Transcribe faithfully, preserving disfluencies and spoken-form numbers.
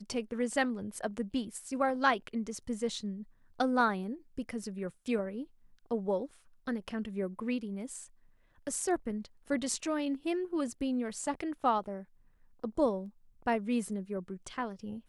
to take the resemblance of the beasts you are like in disposition, a lion, because of your fury, a wolf, on account of your greediness, a serpent, for destroying him who has been your second father, a bull, by reason of your brutality.